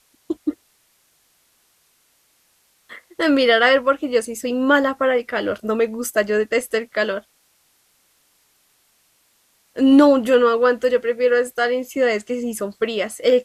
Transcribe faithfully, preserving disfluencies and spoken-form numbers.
Mirar a ver, porque yo sí soy mala para el calor. No me gusta, yo detesto el calor. No, yo no aguanto, yo prefiero estar en ciudades que sí son frías. El